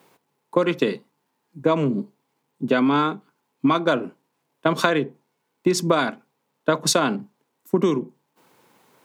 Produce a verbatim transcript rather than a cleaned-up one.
korite, gamu, jama, magal, tamxarit, tisbar, takusan, futuru.